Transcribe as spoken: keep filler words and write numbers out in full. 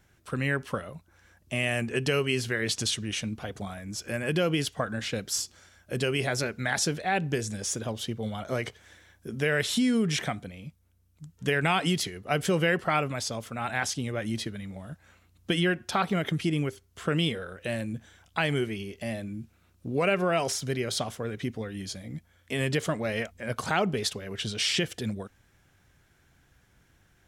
Premiere Pro, and Adobe's various distribution pipelines and Adobe's partnerships. Adobe has a massive ad business that helps people want, like, they're a huge company. They're not YouTube. I feel very proud of myself for not asking you about YouTube anymore. But you're talking about competing with Premiere and iMovie and whatever else video software that people are using in a different way, in a cloud-based way, which is a shift in work.